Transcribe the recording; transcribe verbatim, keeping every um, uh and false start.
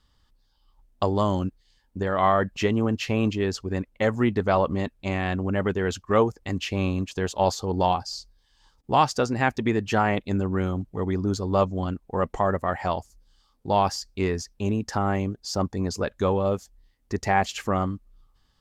alone. There are genuine changes within every development, and whenever there is growth and change, there's also loss. Loss doesn't have to be the giant in the room where we lose a loved one or a part of our health. Loss is any time something is let go of, detached from,